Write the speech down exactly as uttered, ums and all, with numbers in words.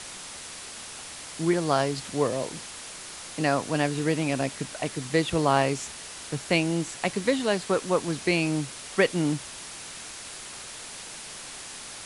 realized world. You know, when I was reading it, I could I could visualize the things. I could visualize what, what was being written